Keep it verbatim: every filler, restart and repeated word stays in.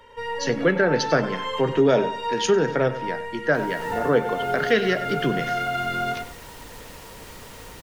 Se encuentra en España, Portugal, el sur de Francia, Italia, Marruecos, Argelia y Túnez.